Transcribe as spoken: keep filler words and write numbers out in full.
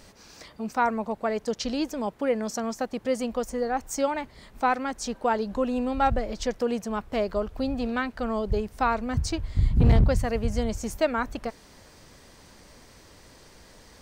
Un farmaco quale tocilizumab, oppure non sono stati presi in considerazione farmaci quali golimumab e certolizumab pegol, quindi mancano dei farmaci in questa revisione sistematica.